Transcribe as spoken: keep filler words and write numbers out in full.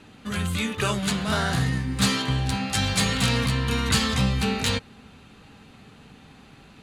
If you don't mind.